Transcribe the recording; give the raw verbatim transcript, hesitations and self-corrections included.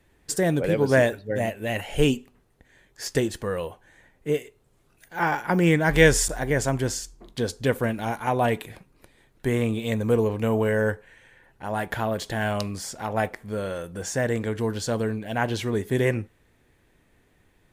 understand the but people that, very... that, that hate Statesboro. It, I, I mean, I guess I guess I'm just just different. I, I like being in the middle of nowhere. I like college towns. I like the the setting of Georgia Southern, and I just really fit in.